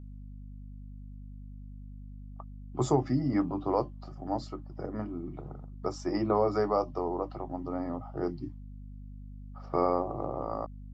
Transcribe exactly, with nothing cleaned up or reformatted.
بص، هو في بطولات في مصر بتتعمل، بس ايه اللي هو زي بقى الدورات الرمضانية والحاجات دي. ف